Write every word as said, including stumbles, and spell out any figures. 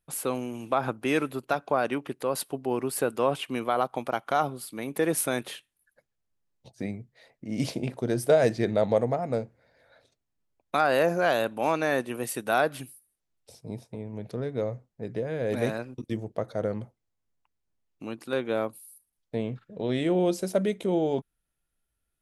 Nossa, um barbeiro do Taquaril que torce pro Borussia Dortmund e vai lá comprar carros? Bem interessante. Sim. E, e curiosidade, ele namora uma anã. Ah, é? É, é bom, né? Diversidade. Sim, sim, muito legal. Ele é, ele é É, inclusivo pra caramba. muito legal. Sim. E o, você sabia que o